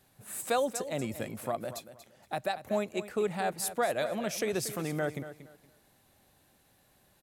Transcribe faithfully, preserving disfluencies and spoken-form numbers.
felt anything from it, at that point it could have spread. I, I want to show you this from the American